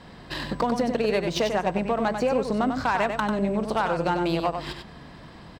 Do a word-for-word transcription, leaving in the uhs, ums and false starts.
კონცენტრირების შესახებ ინფორმაცია რუსულმა მხარემ ანონიმურ წყაროსგან მიიღო.